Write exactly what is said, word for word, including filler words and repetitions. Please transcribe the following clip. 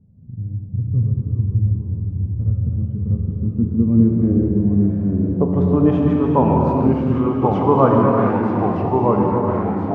Charakter naszej pracy się zdecydowanie zmienił. Po prostu nieśliśmy pomoc. Potrzebowali pomoc. Potrzebowali pomoc.